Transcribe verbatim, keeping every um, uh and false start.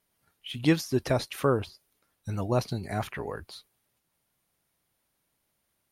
She gives the test first and the lesson afterwards.